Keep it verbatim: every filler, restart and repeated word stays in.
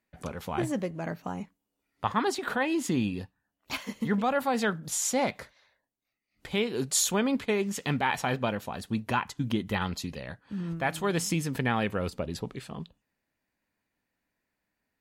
butterfly. This is a big butterfly. Bahamas, you crazy. Your butterflies are sick. Pig, swimming pigs and bat-sized butterflies. We got to get down to there. Mm. That's where the season finale of Rose Buddies will be filmed.